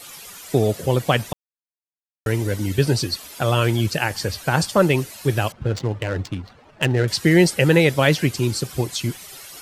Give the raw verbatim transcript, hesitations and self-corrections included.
for qualified revenue businesses, allowing you to access fast funding without personal guarantees. And their experienced M and A advisory team supports you